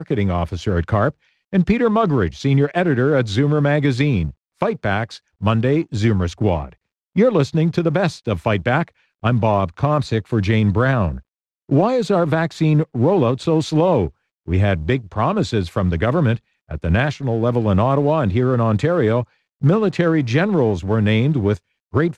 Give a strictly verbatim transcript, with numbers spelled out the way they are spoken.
Marketing Officer at Carp, and Peter Muggeridge, Senior Editor at Zoomer Magazine. Fight Back's Monday Zoomer Squad. You're listening to the best of Fight Back. I'm Bob Komsic for Jane Brown. Why is our vaccine rollout so slow? We had big promises from the government at the national level in Ottawa and here in Ontario. Military generals were named with great